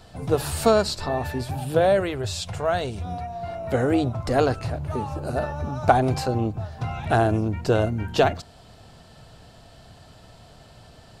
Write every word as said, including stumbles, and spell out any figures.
The first half is very restrained, very delicate with uh, Banton and um, Jackson.